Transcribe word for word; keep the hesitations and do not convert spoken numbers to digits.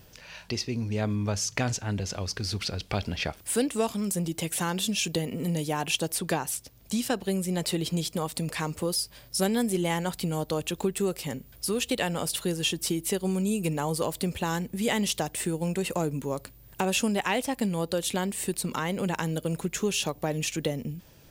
Deswegen, wir haben was ganz anderes ausgesucht als Partnerschaft. Fünf Wochen sind die texanischen Studenten in der Jadestadt zu Gast. Die verbringen sie natürlich nicht nur auf dem Campus, sondern sie lernen auch die norddeutsche Kultur kennen. So steht eine ostfriesische Teezeremonie genauso auf dem Plan wie eine Stadtführung durch Oldenburg. Aber schon der Alltag in Norddeutschland führt zum einen oder anderen Kulturschock bei den Studenten.